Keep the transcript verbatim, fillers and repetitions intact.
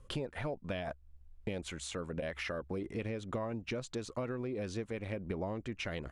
Can't help that, answered Servadac sharply. It has gone just as utterly as if it had belonged to China.